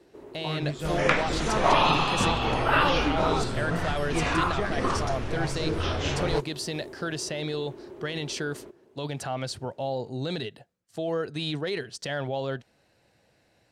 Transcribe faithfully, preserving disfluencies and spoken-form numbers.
And for Washington, J D McKissick, Eric Flowers did not practice on Thursday. Antonio Gibson, Curtis Samuel, Brandon Scherf, Logan Thomas were all limited. For the Raiders, Darren Waller